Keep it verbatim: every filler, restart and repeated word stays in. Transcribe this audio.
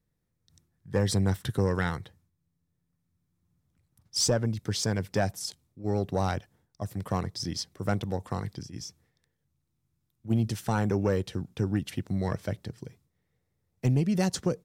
there's enough to go around. seventy percent of deaths worldwide are from chronic disease, preventable chronic disease. We need to find a way to, to reach people more effectively. And maybe that's what